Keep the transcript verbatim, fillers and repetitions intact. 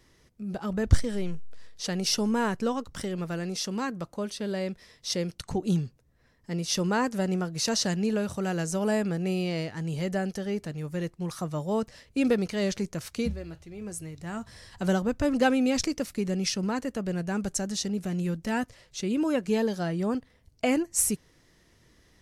הרבה בכירים, שאני שומעת, לא רק בכירים, אבל אני שומעת בקול שלהם שהם תקועים. אני שומעת ואני מרגישה שאני לא יכולה לעזור להם, אני, אני הדאנטרית, אני עובדת מול חברות, אם במקרה יש לי תפקיד והם מתאימים אז נהדר, אבל הרבה פעמים גם אם יש לי תפקיד, אני שומעת את הבן אדם בצד השני, ואני יודעת שאם הוא יגיע לרעיון, אין סיכוי.